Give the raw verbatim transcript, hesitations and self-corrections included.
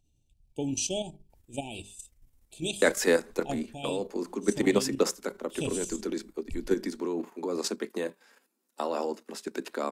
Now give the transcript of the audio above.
jak si trpí. No, pokud by ty výnosy klesly, tak pravděpodobně ty utilities, utilities budou fungovat zase pěkně, ale hold, prostě teďka